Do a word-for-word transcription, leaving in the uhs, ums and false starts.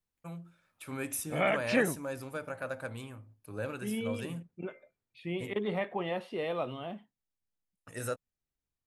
Um, tipo, meio que se reconhece, Achoo! mas um vai pra cada caminho. Tu lembra desse Sim, finalzinho? n- sim, E- ele reconhece ela, não é?